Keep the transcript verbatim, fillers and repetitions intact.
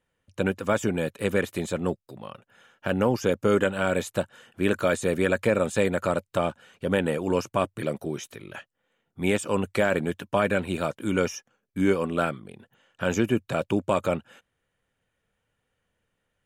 nyt väsyneet Everstinsä nukkumaan. Hän nousee pöydän äärestä, vilkaisee vielä kerran seinäkarttaa ja menee ulos pappilan kuistille. Mies on käärinyt paidan hihat ylös, yö on lämmin. Hän sytyttää tupakan